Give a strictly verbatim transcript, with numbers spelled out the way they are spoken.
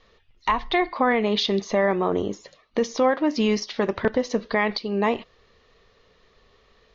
After coronation ceremonies, the sword was used for the purpose of granting knighthood.